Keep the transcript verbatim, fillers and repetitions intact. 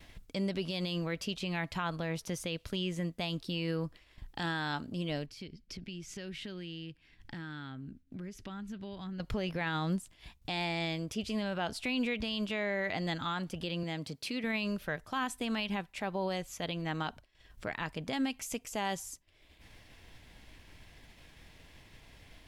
in the beginning, we're teaching our toddlers to say please and thank you, um, you know, to, to be socially um, responsible on the playgrounds, and teaching them about stranger danger, and then on to getting them to tutoring for a class they might have trouble with, setting them up for academic success.